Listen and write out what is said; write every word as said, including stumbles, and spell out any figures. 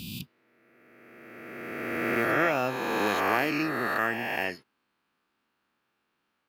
was widely regarded as